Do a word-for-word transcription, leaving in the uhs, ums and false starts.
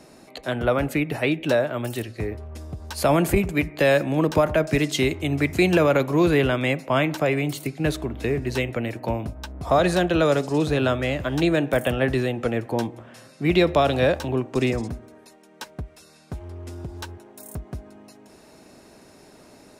And eleven feet ஹைட்டில் அமைஞ்சிருக்கு. Seven feet வித்தை மூணு பார்ட்டாக பிரித்து இன் பிட்வீனில் வர க்ரூஸ் எல்லாமே பாயிண்ட் ஃபைவ் இன்ச் திக்னஸ் கொடுத்து டிசைன் பண்ணியிருக்கோம். ஹாரிசான்டலில் வர க்ரூஸ் எல்லாமே அன்இவன் பேட்டர்னில் டிசைன் பண்ணியிருக்கோம். வீடியோ பாருங்கள், உங்களுக்கு புரியும்.